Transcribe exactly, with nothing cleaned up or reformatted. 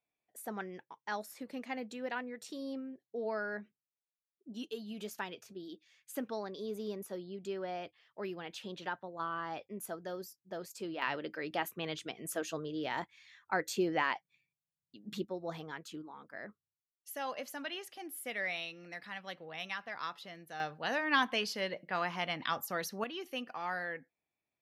someone else who can kind of do it on your team, or you you just find it to be simple and easy, and so you do it, or you want to change it up a lot. And so those those two, yeah, I would agree. Guest management and social media are two that people will hang on to longer. So if somebody is considering, they're kind of like weighing out their options of whether or not they should go ahead and outsource, what do you think are